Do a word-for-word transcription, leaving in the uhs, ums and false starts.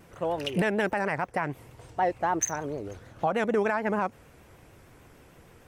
คลองเดินเดินไปทางไหนครับอาจารย์ไปตามทางนี้อยู่อ๋อเดินไปดูก็ได้ใช่ไหมครับ